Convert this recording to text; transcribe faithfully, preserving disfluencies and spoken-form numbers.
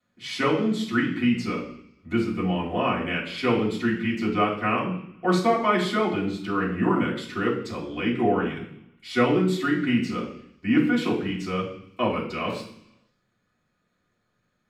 Sheldon Street Pizza. Visit them online at sheldon street pizza dot com or stop by Sheldon's during your next trip to Lake Orion. Sheldon Street Pizza, the official pizza of a Duff's